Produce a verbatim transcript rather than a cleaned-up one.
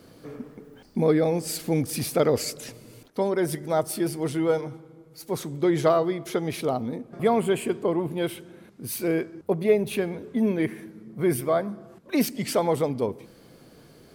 moją z funkcji starosty. Tą rezygnację złożyłem w sposób dojrzały i przemyślany. Wiąże się to również z objęciem innych wyzwań bliskich samorządowi.